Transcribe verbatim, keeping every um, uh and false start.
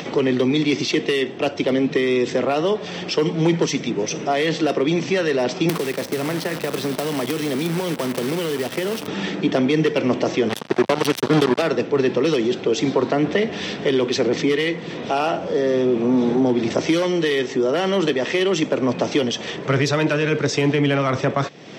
con el dos mil diecisiete prácticamente cerrado, son muy positivos. Es la provincia de las cinco de Castilla-La Mancha que ha presentado mayor dinamismo en cuanto al número de viajeros y también de pernoctaciones. Ocupamos el segundo lugar después de Toledo, y esto es importante en lo que se refiere a eh, movilización de ciudadanos, de viajeros y pernoctaciones. Precisamente ayer el presidente Emiliano García Paje